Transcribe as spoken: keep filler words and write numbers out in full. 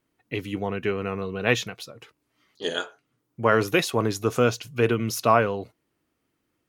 if you want to do an elimination episode. Yeah. Whereas this one is the first Vidum style